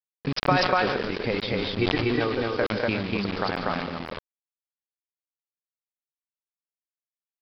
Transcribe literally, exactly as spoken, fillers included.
In spite of his education, he didn't know that seventeen was a prime number.